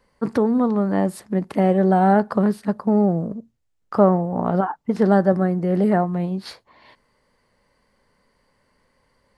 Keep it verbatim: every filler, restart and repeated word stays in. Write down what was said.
no túmulo, né, cemitério lá, conversar com, com a lápide lá da mãe dele, realmente.